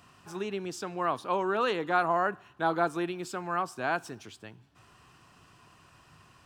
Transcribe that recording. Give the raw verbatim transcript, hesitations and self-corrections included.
God's leading me somewhere else. Oh, really? It got hard? Now God's leading you somewhere else? That's interesting.